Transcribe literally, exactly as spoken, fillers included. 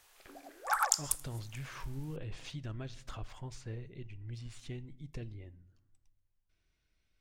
Hortense Dufour est fille d'un magistrat français et d'une musicienne italienne.